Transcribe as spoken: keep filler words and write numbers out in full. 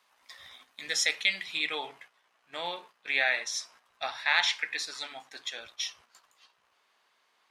In the second he wrote "No Riais", a harsh criticism of the Church.